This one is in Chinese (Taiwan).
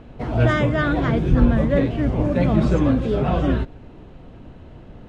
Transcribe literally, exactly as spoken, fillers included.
在让孩子们认识不同性别制。